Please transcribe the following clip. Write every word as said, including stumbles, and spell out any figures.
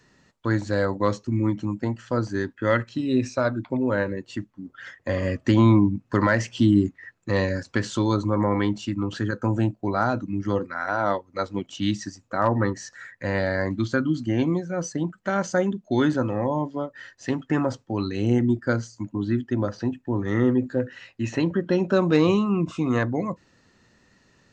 Pois é, eu gosto muito, não tem o que fazer. Pior que sabe como é, né? Tipo, é, tem, por mais que é, as pessoas normalmente não seja tão vinculado no jornal, nas notícias e tal, mas é, a indústria dos games, ela sempre tá saindo coisa nova, sempre tem umas polêmicas, inclusive tem bastante polêmica, e sempre tem também, enfim, é bom